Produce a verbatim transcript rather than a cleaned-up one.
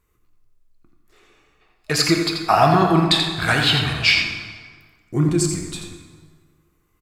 Es gibt arme und reiche Menschen. Und es gibt